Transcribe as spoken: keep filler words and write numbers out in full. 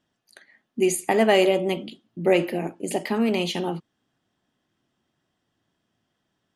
This elevated neck breaker is a combination of